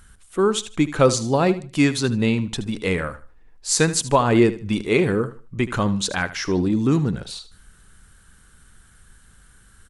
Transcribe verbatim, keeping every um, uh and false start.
First, because light gives a name to the air, since by it the air becomes actually luminous.